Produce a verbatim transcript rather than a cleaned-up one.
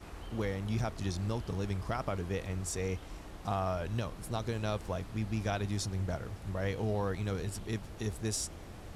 where you have to just milk the living crap out of it and say, uh, no, it's not good enough. Like we, we got to do something better, right? Or, you know, it's, if, if this